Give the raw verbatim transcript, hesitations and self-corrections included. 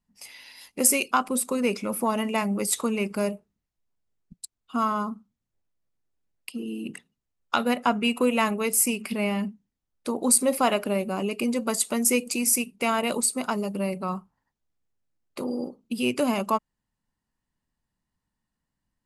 जैसे आप उसको ही देख लो, फॉरेन लैंग्वेज को लेकर। हाँ, कि अगर अभी कोई लैंग्वेज सीख रहे हैं तो उसमें फर्क रहेगा, लेकिन जो बचपन से एक चीज सीखते आ रहे हैं उसमें अलग रहेगा। तो ये तो है।